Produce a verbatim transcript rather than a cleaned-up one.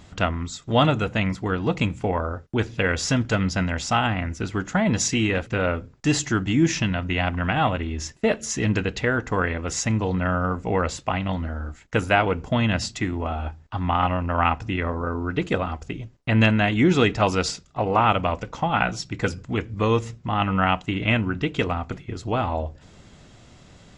symptoms, one of the things we're looking for with their symptoms and their signs is we're trying to see if the distribution of the abnormalities fits into the territory of a single nerve or a spinal nerve, because that would point us to uh, a mononeuropathy or a radiculopathy. And then that usually tells us a lot about the cause, because with both mononeuropathy and radiculopathy as well,